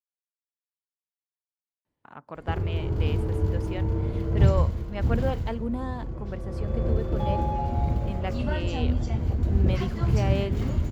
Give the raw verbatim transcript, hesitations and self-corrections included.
acordarme de esta situación, pero me acuerdo de alguna conversación que tuve con él en la que me dijo que a él